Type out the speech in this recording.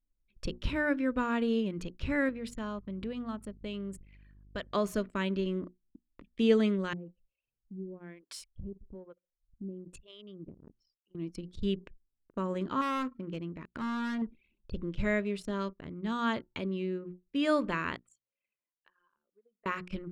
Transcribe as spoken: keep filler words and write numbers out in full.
take care of your body and take care of yourself and doing lots of things, but also finding, feeling like you aren't capable of maintaining that. You know, so you keep falling off and getting back on, taking care of yourself and not, and you feel that uh, really back and